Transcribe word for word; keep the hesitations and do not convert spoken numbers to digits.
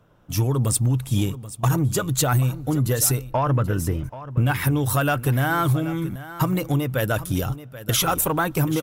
जोड़ मजबूत किए और हम जब चाहें उन जैसे और बदल दें। नहनु खलकनाहुम, हमने उन्हें पैदा किया। इरशाद फरमाया कि हमने